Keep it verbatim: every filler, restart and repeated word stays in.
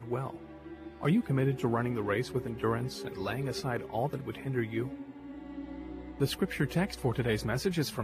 well. Are you committed to running the race with endurance and laying aside all that would hinder you? The scripture text for today's message is from